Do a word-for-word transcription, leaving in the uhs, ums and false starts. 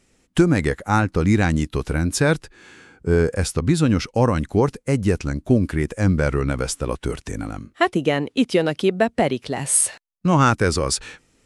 tömegek által irányított rendszert, ezt a bizonyos aranykort egyetlen konkrét emberről nevezte el a történelem. Hát igen, itt jön a képbe Periklesz. Na hát ez az.